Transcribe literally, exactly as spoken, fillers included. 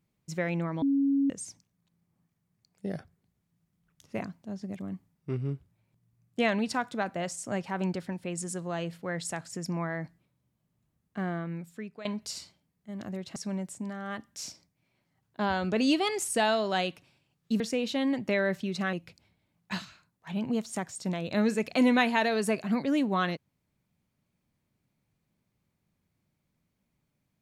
It's very normal. Yeah. Yeah, that was a good one. Mm-hmm. Yeah, and we talked about this, like having different phases of life where sex is more um, frequent and other times when it's not. Um, but even so, like, conversation, there were a few times, like, oh, why didn't we have sex tonight? And I was like, and in my head, I was like, I don't really want it.